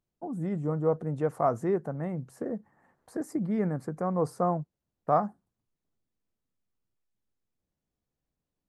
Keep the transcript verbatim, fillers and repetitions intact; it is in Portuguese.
uns vídeos onde eu aprendi a fazer também, para você, pra você seguir, né? Pra você ter uma noção, tá?